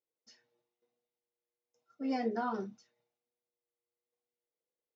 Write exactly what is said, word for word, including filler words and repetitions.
خوینداند